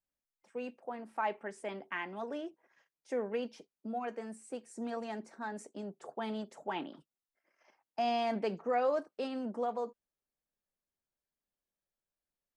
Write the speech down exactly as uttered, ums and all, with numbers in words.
three point five percent annually to reach more than six million tons in twenty twenty. And the growth in global